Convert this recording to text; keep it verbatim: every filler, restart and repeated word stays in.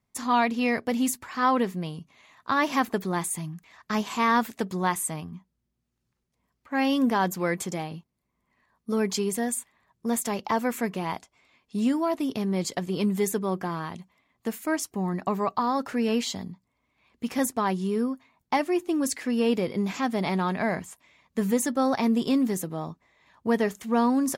It's hard here, but he's proud of me. I have the blessing. I have the blessing. Praying God's word today. Lord Jesus, lest I ever forget, you are the image of the invisible God, the firstborn over all creation. Because by you, everything was created in heaven and on earth, the visible and the invisible, whether thrones